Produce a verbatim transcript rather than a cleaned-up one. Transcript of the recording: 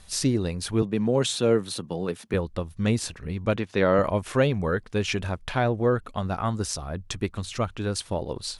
ceilings will be more serviceable if built of masonry, but if they are of framework, they should have tile work on the underside to be constructed as follows.